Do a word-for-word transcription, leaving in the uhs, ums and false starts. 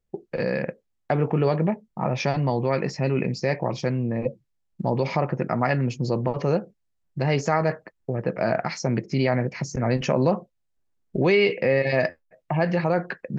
آه، قبل كل وجبة، علشان موضوع الإسهال والإمساك، وعلشان آه، موضوع حركة الأمعاء اللي مش مظبطة ده. ده هيساعدك وهتبقى أحسن بكتير، يعني هتتحسن عليه إن شاء الله. وهدي حضرتك